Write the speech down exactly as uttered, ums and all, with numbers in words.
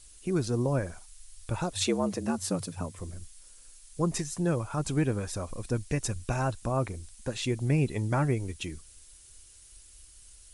He was a lawyer. Perhaps she wanted that sort of help from him. Wanted to know how to rid of herself of the bitter, bad bargain that she had made in marrying the Jew.